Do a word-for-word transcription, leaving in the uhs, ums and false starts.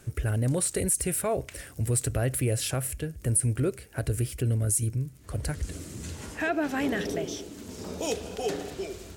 Ein Plan, er musste ins T V und wusste bald, wie er es schaffte, denn zum Glück hatte Wichtel Nummer sieben Kontakte. Hörbar weihnachtlich. Ho, ho, ho.